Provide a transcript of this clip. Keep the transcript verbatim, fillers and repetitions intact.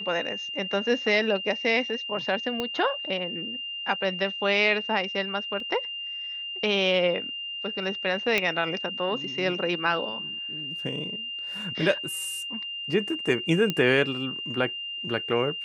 poderes. Entonces él lo que hace es esforzarse mucho en aprender fuerza y ser el más fuerte, eh, pues con la esperanza de ganarles a todos y ser el rey mago. Mm, sí. Mira, s- yo intenté, intenté ver Black, Black Clover,